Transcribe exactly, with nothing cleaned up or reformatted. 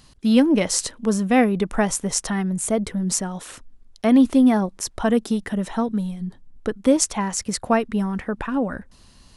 The youngest was very depressed this time and said to himself, "Anything else Puddocky could have helped me in, but this task is quite beyond her power."